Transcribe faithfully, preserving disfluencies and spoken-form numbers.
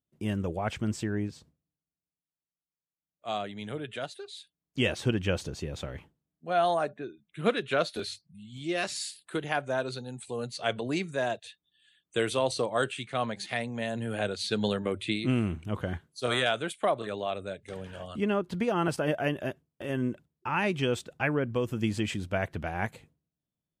in the Watchmen series? Uh, you mean Hooded Justice? Yes, Hooded Justice. Yeah, sorry. Well, I, Hooded Justice, yes, could have that as an influence. I believe that there's also Archie Comics Hangman who had a similar motif. Mm, okay. So, yeah, there's probably a lot of that going on. You know, to be honest, I, I, I and I just, I read both of these issues back to back.